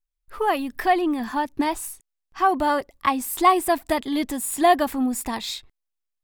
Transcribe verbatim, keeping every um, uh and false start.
Who are you calling a hot mess? How about I slice off that little slug of a moustache?